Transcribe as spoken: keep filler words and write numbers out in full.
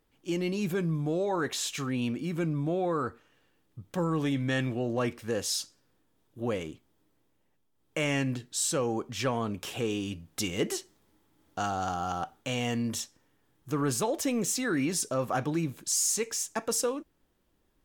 in an even more extreme, even more burly men will like this way. And so John Kay did. Uh, and the resulting series of, I believe, six episodes